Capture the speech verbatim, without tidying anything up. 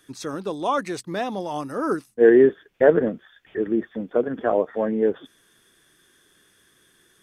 Concerned, the largest mammal on Earth. There is evidence, at least in Southern California,